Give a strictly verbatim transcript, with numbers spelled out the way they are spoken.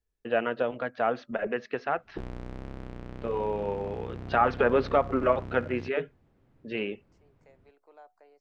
जाना चाहूंगा Charles Babbage के साथ। तो चार्ल्स बैबेज को आप लॉक कर दीजिए। जी। ठीक है, बिल्कुल आपका ये